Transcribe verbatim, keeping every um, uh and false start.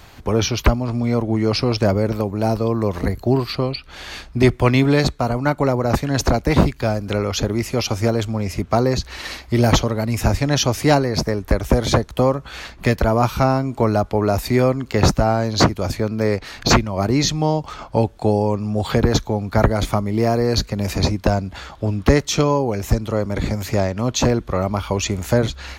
Por eso estamos muy orgullosos de haber doblado los recursos disponibles para una colaboración estratégica entre los servicios sociales municipales y las organizaciones sociales del tercer sector que trabajan con la población que está en situación de sinhogarismo o con mujeres con cargas familiares que necesitan un techo, o el centro de emergencia de noche, el programa Housing First,